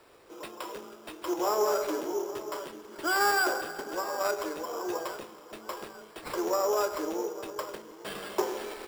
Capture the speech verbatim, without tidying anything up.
Chihuahua, Chihuahua, Chihuahua, Chihuahua.